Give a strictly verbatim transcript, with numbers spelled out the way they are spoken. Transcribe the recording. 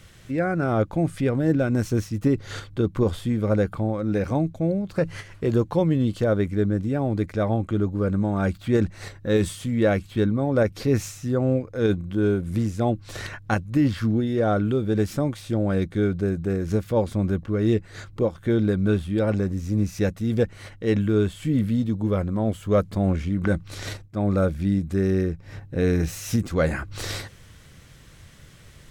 Yann a confirmé la nécessité de poursuivre les, les rencontres et de communiquer avec les médias en déclarant que le gouvernement actuel euh, suit actuellement la question euh, de visant à déjouer, à lever les sanctions et que de, des efforts sont déployés pour que les mesures, les initiatives et le suivi du gouvernement soient tangibles dans la vie des euh, citoyens.